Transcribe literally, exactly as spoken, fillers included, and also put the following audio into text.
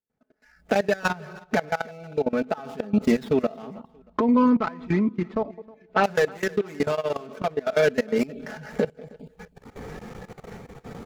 大家刚刚我们大选结束了啊，公共大選結束，大選結束以後，川普二點零。